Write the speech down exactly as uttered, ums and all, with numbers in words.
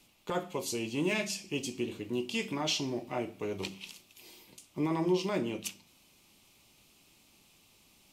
Как подсоединять эти переходники к нашему iPad? Она нам нужна? Нет.